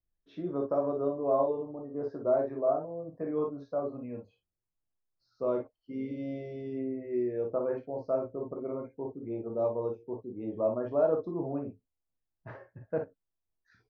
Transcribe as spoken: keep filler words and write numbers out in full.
Tive, eu estava dando aula numa universidade lá no interior dos Estados Unidos. Só que eu estava responsável pelo programa de português, eu dava aula de português lá, mas lá era tudo ruim.